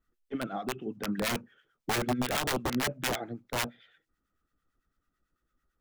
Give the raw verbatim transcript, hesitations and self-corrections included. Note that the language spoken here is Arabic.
دايما قعدته قدام لاب، والقعده قدام لاب يعني انت